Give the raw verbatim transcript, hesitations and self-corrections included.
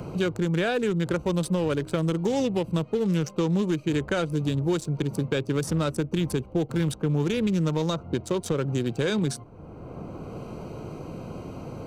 Видео Крим Реалии, у микрофона снова Александр Голубов. Напомню, что мы в эфире каждый день в восемь тридцать пять и восемнадцать тридцать по крымскому времени на волнах пятьсот сорок девять эй эм и